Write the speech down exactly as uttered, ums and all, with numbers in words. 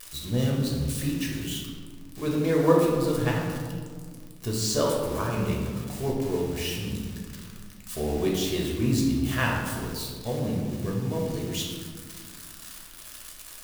limbs and features were the mere workings of habit, the self-grinding corporal machine, for which his reasoning half was only remotely responsible.